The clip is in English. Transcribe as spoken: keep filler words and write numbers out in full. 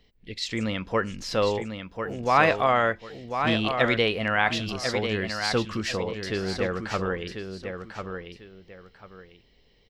extremely important. So extremely important. Why so are why the are everyday interactions with everyday soldiers interactions so crucial to, so their, crucial recovery, to their recovery? To their recovery.